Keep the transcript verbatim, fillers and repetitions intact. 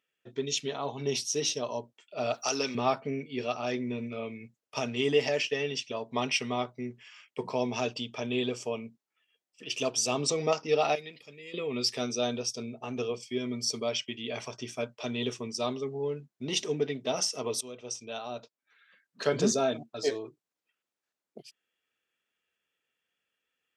Bin ich mir auch nicht sicher, ob, äh, alle Marken ihre eigenen, ähm, Paneele herstellen. Ich glaube, manche Marken bekommen halt die Paneele von ich glaube, Samsung macht ihre eigenen Paneele und es kann sein, dass dann andere Firmen zum Beispiel, die einfach die Fa Paneele von Samsung holen. Nicht unbedingt das, aber so etwas in der Art. Könnte Mhm. sein. Okay. Also